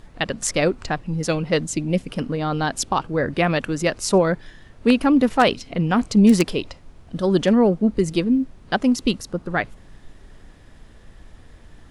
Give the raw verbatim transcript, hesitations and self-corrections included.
added the scout, tapping his own head significantly on that spot where Gamut was yet sore. We come to fight, and not to musicate. Until the general whoop is given, nothing speaks but the rifle.